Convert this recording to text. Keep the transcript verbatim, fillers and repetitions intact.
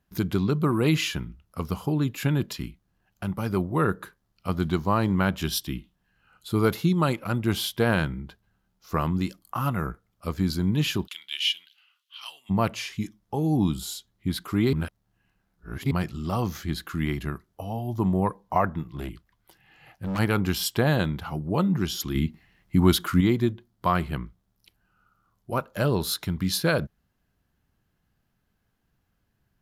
the deliberation of the Holy Trinity and by the work of the Divine Majesty, so that he might understand from the honor of his initial condition how much he owes his Creator. He might love his Creator all the more ardently, and might understand how wondrously he was created by him. What else can be said?